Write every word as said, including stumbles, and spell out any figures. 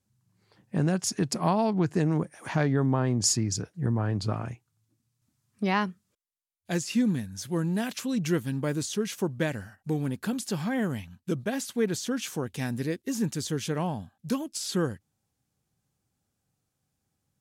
And that's, it's all within how your mind sees it, your mind's eye. Yeah. As humans, we're naturally driven by the search for better. But when it comes to hiring, the best way to search for a candidate isn't to search at all. Don't search.